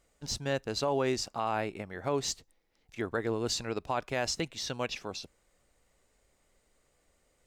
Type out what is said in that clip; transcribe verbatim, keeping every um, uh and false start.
Smith. As always, I am your host. If you're a regular listener to the podcast, thank you so much for